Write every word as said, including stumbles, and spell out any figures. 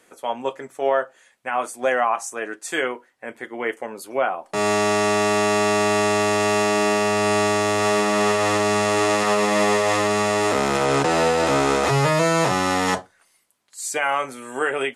That's what I'm looking for. Now let's layer oscillator two and pick a waveform as well. Sounds really